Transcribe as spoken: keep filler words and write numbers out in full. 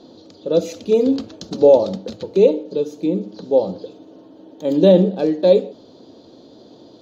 Ruskin bond. Okay, Ruskin bond. And then I'll type